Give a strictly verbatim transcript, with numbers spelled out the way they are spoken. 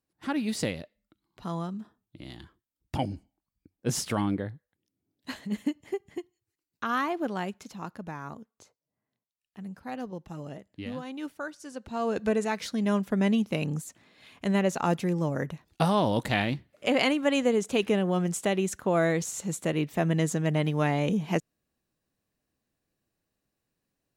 How do you say it? Poem. Yeah. Poem. It's stronger. I would like to talk about an incredible poet yeah. who I knew first as a poet, but is actually known for many things, and that is Audre Lorde. Oh, okay. If anybody that has taken a women's studies course, has studied feminism in any way, has